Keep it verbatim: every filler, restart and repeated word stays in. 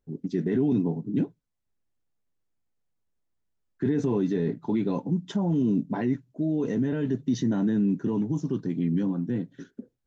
이제 내려오는 거거든요. 그래서 이제 거기가 엄청 맑고 에메랄드 빛이 나는 그런 호수로 되게 유명한데